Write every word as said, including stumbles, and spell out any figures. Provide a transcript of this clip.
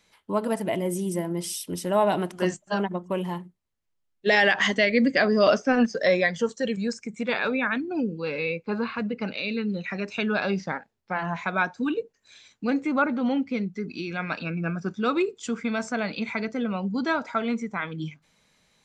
وجبة تبقى لذيذة، مش مش اللي هو بقى متكبرة وانا بالظبط. باكلها. لا لا هتعجبك قوي. هو اصلا س- يعني شفت ريفيوز كتيرة قوي عنه، وكذا حد كان قايل ان الحاجات حلوة قوي فعلا، فهبعتهولك. وانتي برضو ممكن تبقي لما يعني لما تطلبي تشوفي مثلا ايه الحاجات اللي موجودة وتحاولي انتي تعمليها.